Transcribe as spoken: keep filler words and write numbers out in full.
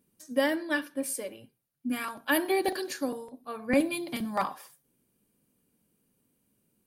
then left the city, now under the control of Raymond and Rolf.